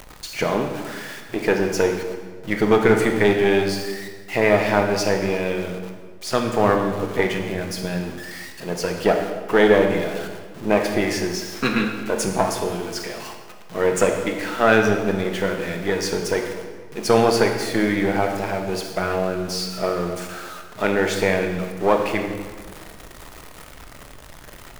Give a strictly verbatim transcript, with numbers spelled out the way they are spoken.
jump, because it's like, you could look at a few pages, hey, I have this idea, some form of page enhancement, and it's like, yeah, great idea. Next piece is, mm-hmm. that's impossible to do at scale. Or it's like, because of the nature of the idea, so it's like, it's almost like too, you have to have this balance of understanding what keep,